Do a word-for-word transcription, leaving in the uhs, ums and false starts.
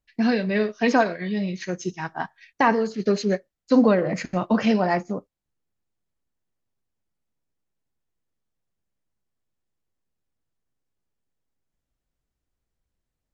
然后也没有很少有人愿意说去加班，大多数都是中国人说 OK 我来做。